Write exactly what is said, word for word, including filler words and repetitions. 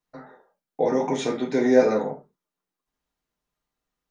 Oroko santutegia dago.